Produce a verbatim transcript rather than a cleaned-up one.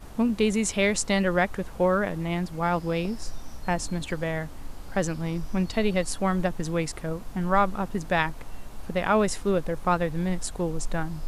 "Won't Daisy's hair stand erect with horror at Nan's wild ways?" asked Mister Bear, presently, when Teddy had swarmed up his waistcoat, and Rob up his back, for they always flew at their father the minute school was done.